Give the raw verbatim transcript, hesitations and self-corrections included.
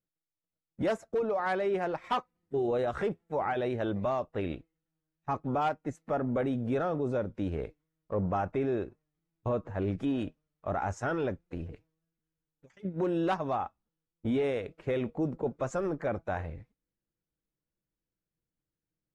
यस्कुलु अलैहल हक़्क़ु व यख़िफ़्फ़ु अलैहल बातिल। हक बात इस पर बड़ी गिरा गुजरती है और बातिल बहुत हल्की और आसान लगती है। तुहिब्बुल लहवा, ये खेलकूद को पसंद करता है।